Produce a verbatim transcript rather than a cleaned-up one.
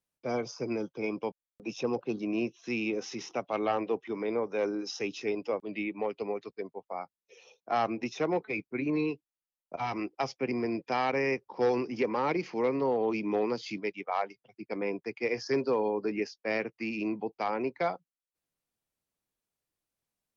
perse nel tempo. Diciamo che gli inizi si sta parlando più o meno del seicento, quindi molto, molto tempo fa. Uhm, diciamo che i primi, uhm, a sperimentare con gli amari furono i monaci medievali praticamente, che essendo degli esperti in botanica